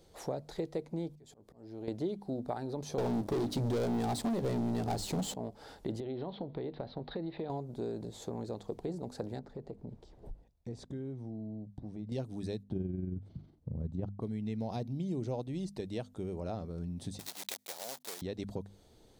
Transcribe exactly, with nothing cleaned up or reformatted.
fois très technique sur le plan juridique, où par exemple sur une politique de rémunération, les rémunérations sont, les dirigeants sont payés de façon très différente de, de, selon les entreprises, donc ça devient très technique. Est-ce que vous pouvez dire que vous êtes, euh, on va dire, communément admis aujourd'hui, c'est-à-dire que voilà, une société du C A C quarante, il y a des pro-